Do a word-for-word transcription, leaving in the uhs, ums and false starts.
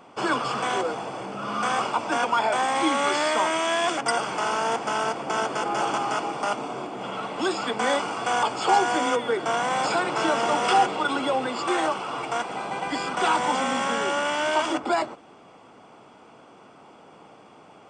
Built you good. I think I might have fever or something. Listen, man, I told Vinny already. Teddy Tim's don't go for the Leones now. Get some goggles and move in. I'll be back.